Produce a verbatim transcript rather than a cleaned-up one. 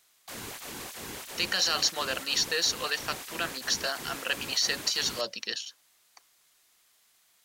Té casals modernistes o de factura mixta amb reminiscències gòtiques.